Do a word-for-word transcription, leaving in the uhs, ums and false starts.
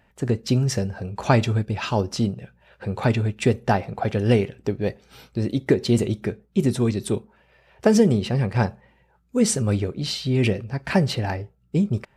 这个精神很快就会被耗尽了，很快就会倦怠，很快就累了，对不对？就是一个接着一个，一直做一直做。但是你想想看，为什么有一些人他看起来诶你